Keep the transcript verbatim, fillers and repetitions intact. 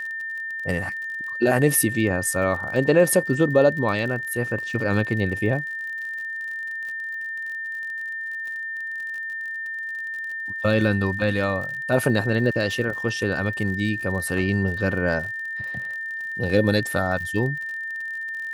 يعني لا، نفسي فيها الصراحة. انت نفسك تزور بلد معينة، تسافر تشوف الاماكن اللي فيها؟ تايلاند وبالي. اه تعرف ان احنا لنا تأشيرة نخش الاماكن دي كمصريين من غير من غير ما ندفع رسوم.